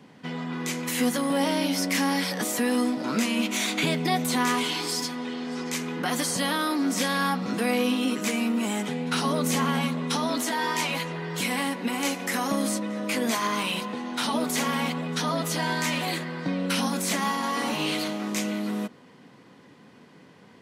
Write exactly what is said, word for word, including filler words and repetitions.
Feel the waves cut through me, hypnotized by the sounds I'm breathing in. Hold tight, hold tight, chemicals collide. Hold tight, hold tight, hold tight.